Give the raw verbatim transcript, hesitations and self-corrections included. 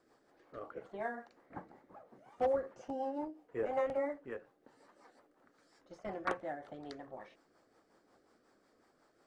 Okay. If they're fourteen yeah. and under, yeah. just send them right there if they need an abortion.